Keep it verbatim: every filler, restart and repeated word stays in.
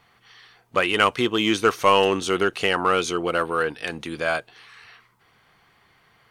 But, you know, people use their phones or their cameras or whatever and, and do that.